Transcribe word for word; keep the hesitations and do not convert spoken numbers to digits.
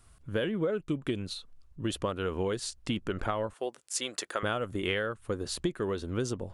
"Very well, Tompkins," responded a voice, deep and powerful, that seemed to come out of the air, for the speaker was invisible.